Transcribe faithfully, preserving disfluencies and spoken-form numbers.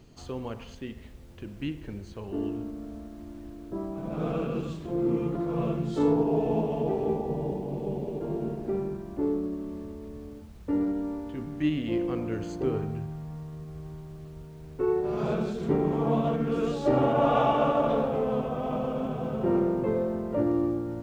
So much seek to be consoled as to console, to be understood as to understand,